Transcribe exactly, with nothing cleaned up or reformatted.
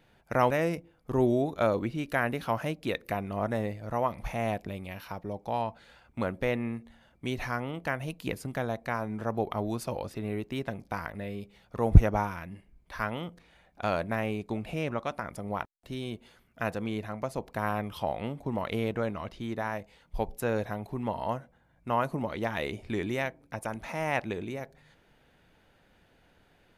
เราได้รู้เอ่อวิธีการที่เขาให้เกียรติกันเนาะในระหว่างแพทย์อะไรเงี้ยครับแล้วก็เหมือนเป็นมีทั้งการให้เกียรติซึ่งกันและกันระบบอาวุโส seniority ต่างๆในโรงพยาบาลทั้งเอ่อในกรุงเทพแล้วก็ต่างจังหวัดที่อาจจะมีทั้งประสบการณ์ของคุณหมอเอด้วยเนาะที่ได้พบเจอทั้งคุณหมอน้อยคุณหมอใหญ่หรือเรียกอาจารย์แพทย์หรือเรียก